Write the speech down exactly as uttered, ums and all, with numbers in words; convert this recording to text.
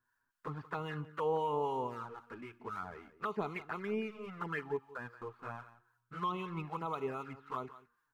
pues están en toda la película. Y, no sé, a mí, a mí no me gusta eso, o sea, no hay ninguna variedad visual